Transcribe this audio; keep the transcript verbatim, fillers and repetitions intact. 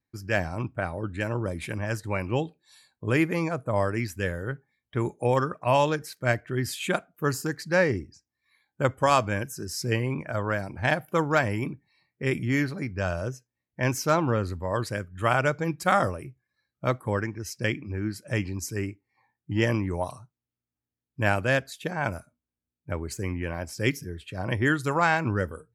down, power generation has dwindled, leaving authorities there to order all its factories shut for six days. The province is seeing around half the rain it usually does, and some reservoirs have dried up entirely, according to state news agency Yenhua. Now that's China. Now we're seeing the United States, there's China. Here's the Rhine River.